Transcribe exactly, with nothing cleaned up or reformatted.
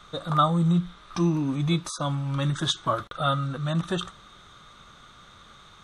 now we need to edit some manifest part, and manifest